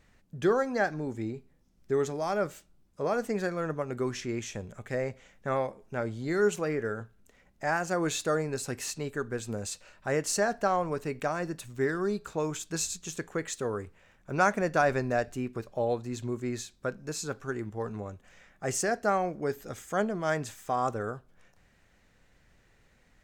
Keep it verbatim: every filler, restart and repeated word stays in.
during that movie, there was a lot of a lot of things I learned about negotiation. Okay, now now years later, as I was starting this like sneaker business, I had sat down with a guy that's very close. This is just a quick story. I'm not going to dive in that deep with all of these movies, but this is a pretty important one. I sat down with a friend of mine's father.